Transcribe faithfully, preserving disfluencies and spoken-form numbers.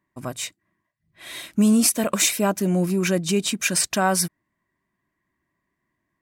Minister oświaty mówił, że dzieci przez czas